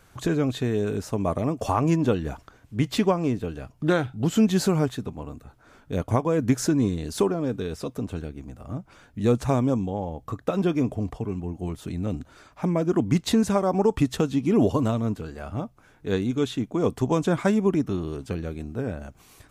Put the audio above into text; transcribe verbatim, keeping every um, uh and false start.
국제정치에서 말하는 광인 전략, 미치광이 전략. 네. 무슨 짓을 할지도 모른다. 예, 과거에 닉슨이 소련에 대해 썼던 전략입니다. 여차하면 뭐 극단적인 공포를 몰고 올 수 있는 한마디로 미친 사람으로 비춰지길 원하는 전략. 예, 이것이 있고요. 두 번째 하이브리드 전략인데